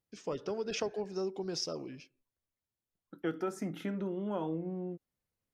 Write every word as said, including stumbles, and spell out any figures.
Se fode. Então eu vou deixar o convidado começar hoje. Eu tô sentindo um a um